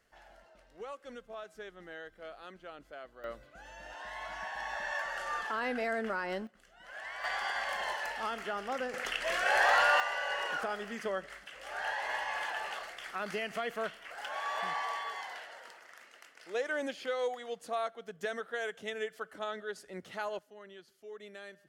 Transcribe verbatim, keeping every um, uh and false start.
Welcome to Pod Save America. I'm Jon Favreau. I'm Erin Ryan. I'm John Lovett. I'm Tommy Vitor. I'm Dan Pfeiffer. Later in the show, we will talk with the Democratic candidate for Congress in California's forty-ninth